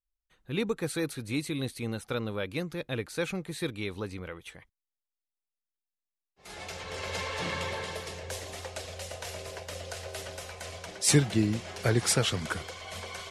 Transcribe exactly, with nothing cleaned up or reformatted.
либо касается деятельности иностранного агента Алексашенко Сергея Владимировича. Сергей Алексашенко.